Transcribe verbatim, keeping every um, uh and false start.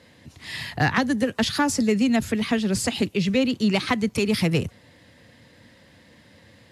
عدد الأشخاص الذين في الحجر الصحي الإجباري إلى حد التاريخ هذا